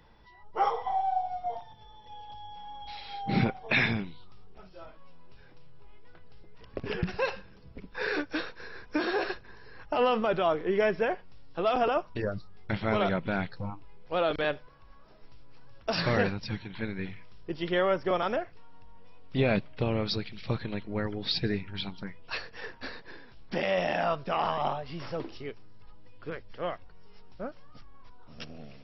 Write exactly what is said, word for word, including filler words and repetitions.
I love my dog. Are you guys there? Hello, hello? Yeah, I finally got back. Wow. What up, man? Sorry, that took infinity. Did you hear what's going on there? Yeah, I thought I was like in fucking like Werewolf City or something. Bam, dog. She's so cute. Good dog. Huh?